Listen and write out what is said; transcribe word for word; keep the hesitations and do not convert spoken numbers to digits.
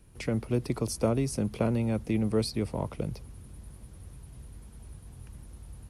in Political Studies and Planning at the University of Auckland.